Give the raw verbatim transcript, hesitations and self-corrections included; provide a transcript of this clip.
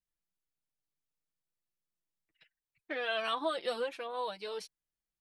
是，然后有的时候我就